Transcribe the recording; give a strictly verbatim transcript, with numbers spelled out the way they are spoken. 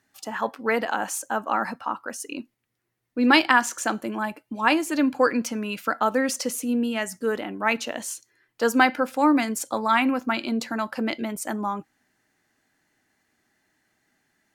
to help rid us of our hypocrisy. We might ask something like, why is it important to me for others to see me as good and righteous? Does my performance align with my internal commitments and long